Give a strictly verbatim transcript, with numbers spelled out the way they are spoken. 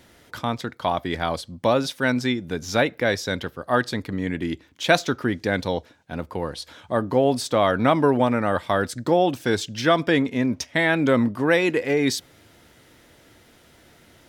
Concert Coffee House, Buzz Frenzy, the Zeitgeist Center for Arts and Community, Chester Creek Dental, and of course, our gold star, number one in our hearts, Goldfish jumping in tandem, grade A.